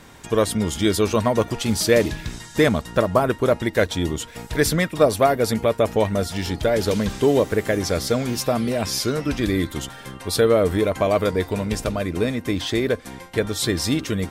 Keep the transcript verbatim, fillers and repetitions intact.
Próximos dias é o Jornal da C U T em série. Tema: trabalho por aplicativos. Crescimento das vagas em plataformas digitais aumentou a precarização e está ameaçando direitos. Você vai ouvir a palavra da economista Marilane Teixeira, que é do CESIT,